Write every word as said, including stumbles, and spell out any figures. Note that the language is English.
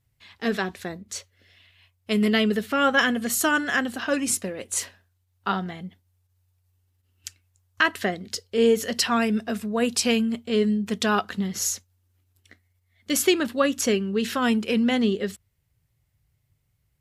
of Advent. In the name of the Father, and of the Son, and of the Holy Spirit. Amen. Advent is a time of waiting in the darkness. This theme of waiting we find in many of